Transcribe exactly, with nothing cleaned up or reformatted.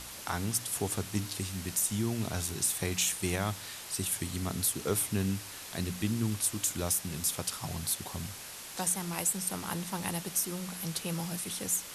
Angst vor verbindlichen Beziehungen, also es fällt schwer, sich für jemanden zu öffnen, eine Bindung zuzulassen, ins Vertrauen zu kommen. Was ja meistens so am Anfang einer Beziehung ein Thema häufig ist.